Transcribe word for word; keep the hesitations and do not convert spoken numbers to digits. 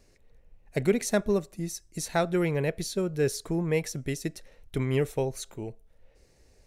A good example of this is how during an episode the school makes a visit to Mere Folk School.